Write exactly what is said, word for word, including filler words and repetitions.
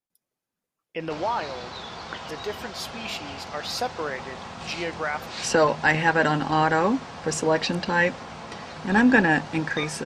In the wild, the different species are separated geographically. So I have it on auto for selection type, and I'm going to increase